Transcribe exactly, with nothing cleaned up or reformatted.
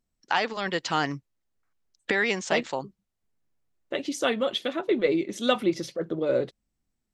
I've learned a ton. Very insightful. Thank you. Thank you so much for having me. It's lovely to spread the word.